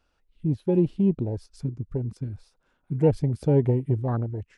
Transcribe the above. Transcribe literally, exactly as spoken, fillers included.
"He's very heedless," said the princess, addressing Sergei Ivanovich.